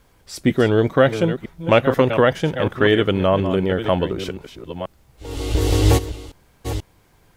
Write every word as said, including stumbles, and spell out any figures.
speaker and room correction, microphone correction, and creative and non-linear convolution.